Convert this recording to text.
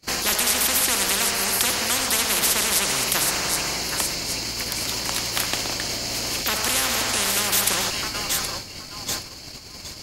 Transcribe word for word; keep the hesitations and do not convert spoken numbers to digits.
La disaffezione dell'acuto non deve essere eseguita. Apriamo il nostro